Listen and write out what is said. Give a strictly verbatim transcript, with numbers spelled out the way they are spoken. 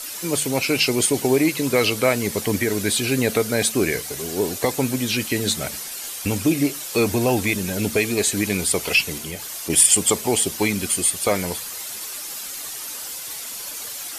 Помимо сумасшедшего высокого рейтинга, ожиданий, потом первые достижения – это одна история. Как он будет жить, я не знаю. Но были, была уверенность, ну, появилась уверенность в завтрашнем дне. То есть соцопросы по индексу социального